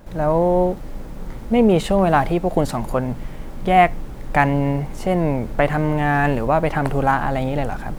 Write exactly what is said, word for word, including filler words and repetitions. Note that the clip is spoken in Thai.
แล้วไม่มีช่วงเวลาที่พวกคุณสองคนแยกกันเช่นไปทำงานหรือว่าไปทำธุระอะไรอย่างนี้เลยเหรอครับ